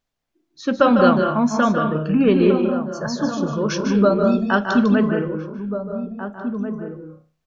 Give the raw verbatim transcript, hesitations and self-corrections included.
Cependant, ensemble avec l'Uele, sa source gauche, l'Oubangui, à kilomètres de long.